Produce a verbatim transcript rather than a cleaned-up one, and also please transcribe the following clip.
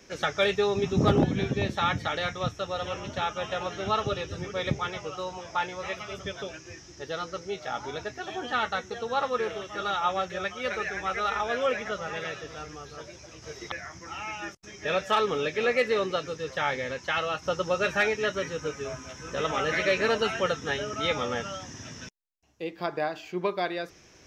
सकाळी तो मी दुकान उघडली होते साठ साडेआठ वाजता बरोबर मी चहा प्या टायमाला तो बरोबर येतो. मी पहिले पाणी पितो मग पाणी वगैरे पितो त्याच्यानंतर मी चहा पिला की त्याला पण चहा टाकतो तो बरोबर येतो. त्याला आवाज दिला की येतो तो. माझा आवाज ओळखीचा झालेला आहे त्याच्यात माझा. त्याला चाल म्हणलं की लगेच येऊन जातो तो चहा घ्यायला. चार वाजता तर बगर सांगितल्याचाच येतो तो. त्याला म्हणायची काही गरजच पडत नाही ये म्हणायचं. एखाद्या शुभ कार्यास